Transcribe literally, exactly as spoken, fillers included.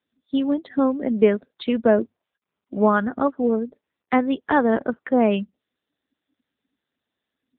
He went home and built two boats, one of wood and the other of clay.